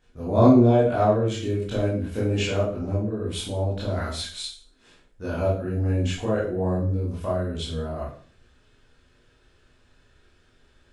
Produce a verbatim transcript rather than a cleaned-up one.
The long night hours give time to finish up a number of small tasks. The hut remains quite warm though the fires are out.